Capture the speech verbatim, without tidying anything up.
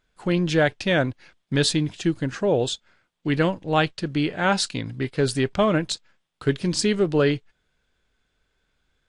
Queen Jack ten, missing two controls, we don't like to be asking because the opponents could conceivably